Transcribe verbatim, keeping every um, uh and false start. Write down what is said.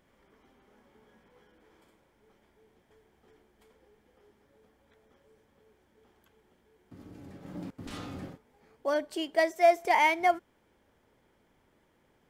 Well, Chica says to end the